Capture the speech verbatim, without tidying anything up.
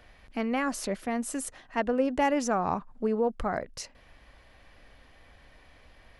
And now, Sir Francis, I believe that is all. We will part.